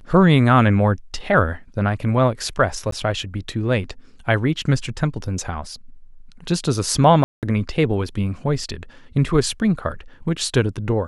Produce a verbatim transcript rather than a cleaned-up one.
Hurrying on in more terror than I can well express lest I should be too late, I reached Mister Templeton's house, just as a small mahogany table was being hoisted into a spring cart which stood at the door.